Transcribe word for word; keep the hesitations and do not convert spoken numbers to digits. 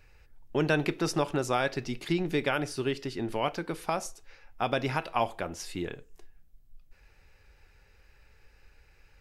Und dann gibt es noch eine Seite, die kriegen wir gar nicht so richtig in Worte gefasst, aber die hat auch ganz viel.